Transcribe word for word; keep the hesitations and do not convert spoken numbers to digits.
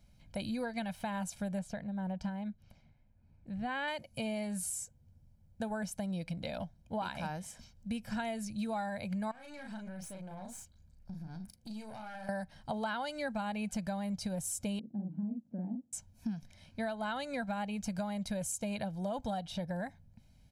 that you are going to fast for this certain amount of time, that is the worst thing you can do. Why? Because, because you are ignoring your hunger signals. Mm-hmm. You are allowing your body to go into a state of high stress. Hmm. You're allowing your body to go into a state of low blood sugar.